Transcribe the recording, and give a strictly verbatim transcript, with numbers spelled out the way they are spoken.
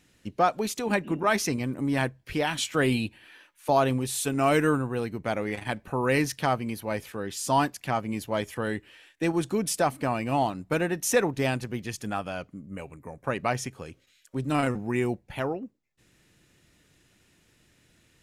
But we still had good racing, and we had Piastri fighting with Tsunoda in a really good battle. We had Perez carving his way through, Sainz carving his way through. There was good stuff going on, but it had settled down to be just another Melbourne Grand Prix, basically, with no real peril.